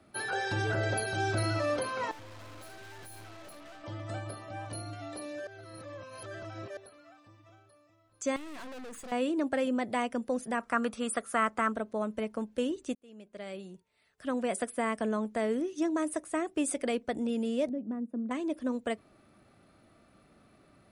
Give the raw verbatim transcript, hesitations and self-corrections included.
ចា៎អរលោកស្រីនិងប្រិយមិត្តដែលកំពុងស្ដាប់កម្មវិធីសិក្សាតាមប្រព័ន្ធព្រះគម្ពីរជាទីមេត្រីក្នុងវគ្គសិក្សាកន្លងទៅយើងបានសិក្សាពីសេចក្តីពិតនានាដូចបានសម្ដែងនៅក្នុងព្រះ